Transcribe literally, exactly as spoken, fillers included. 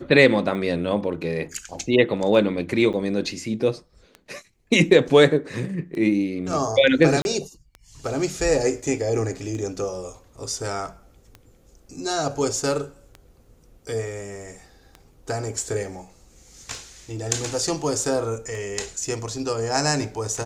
extremo también, ¿no? Porque así es como, bueno, me crío comiendo chisitos y después, y No, bueno, qué sé para yo. mí, para mí, Fede, ahí tiene que haber un equilibrio en todo. O sea, nada puede ser eh, tan extremo. Ni la alimentación puede ser eh, cien por ciento vegana, ni puede ser